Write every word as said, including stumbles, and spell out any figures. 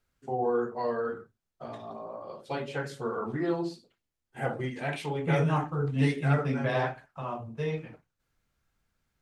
for our uh flight checks for our reels. Have we actually We have got not heard date out of anything them? back, um, they